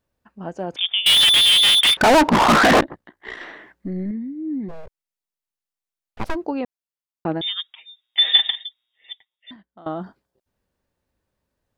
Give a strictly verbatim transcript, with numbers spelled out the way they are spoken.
맞아. 까먹고. 음. 해장국이 가능. 어.